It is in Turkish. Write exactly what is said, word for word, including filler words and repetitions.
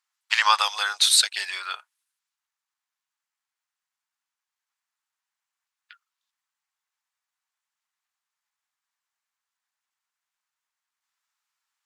Bilim adamlarını tutsak ediyordu.